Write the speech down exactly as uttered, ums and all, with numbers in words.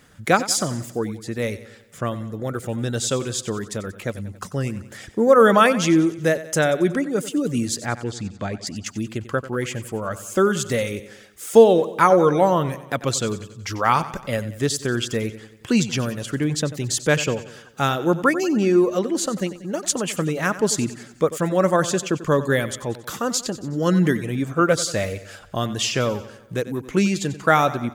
Got some for you today from the wonderful Minnesota storyteller Kevin Kling. We want to remind you that uh, we bring you a few of these Appleseed Bites each week in preparation for our Thursday full hour-long episode drop. And this Thursday, please join us. We're doing something special. Uh, we're bringing you a little something, not so much from the Appleseed, but from one of our sister programs called Constant Wonder. You know, you've heard us say on the show that we're pleased and proud to be